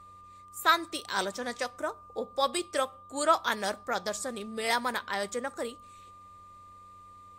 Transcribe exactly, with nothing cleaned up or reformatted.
शांति आलोचना चक्र और पवित्र कुरआनर प्रदर्शनी मेला मन आयोजन करी